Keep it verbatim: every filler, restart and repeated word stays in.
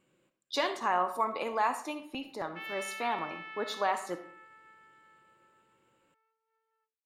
Gentile formed a lasting fiefdom for his family, which lasted